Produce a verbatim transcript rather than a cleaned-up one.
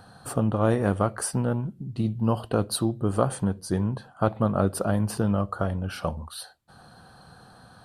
Von drei Erwachsenen, die noch dazu bewaffnet sind, hat man als Einzelner keine Chance.